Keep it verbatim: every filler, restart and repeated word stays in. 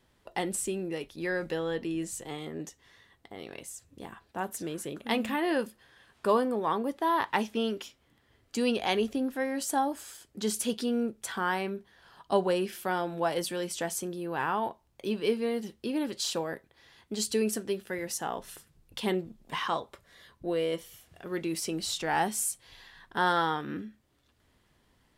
and seeing like your abilities. And anyways, yeah, that's amazing. Cool. And kind of going along with that, I think doing anything for yourself, just taking time away from what is really stressing you out, even if, even if it's short, and just doing something for yourself can help with reducing stress. Um,